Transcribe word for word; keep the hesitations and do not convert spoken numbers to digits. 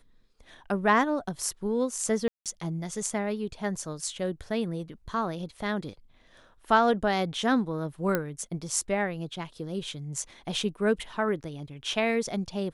A rattle of spools, scissors, and necessary utensils showed plainly that Polly had found it, followed by a jumble of words and despairing ejaculations as she groped hurriedly under chairs and tables